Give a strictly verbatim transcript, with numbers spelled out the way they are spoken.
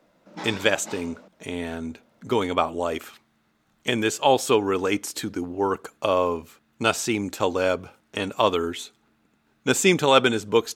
investing and going about life. And this also relates to the work of Nassim Taleb and others. Nassim Taleb in his books